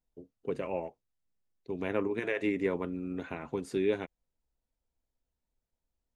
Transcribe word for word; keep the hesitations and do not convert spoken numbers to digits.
กว่าจะออกถูกไหมเรารู้แค่นาทีเดียวมันหาคนซื้อหา